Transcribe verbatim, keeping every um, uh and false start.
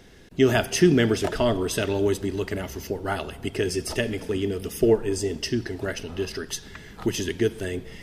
You'll have two members of Congress that'll always be looking out for Fort Riley because it's technically, you know, the fort is in two congressional districts, which is a good thing.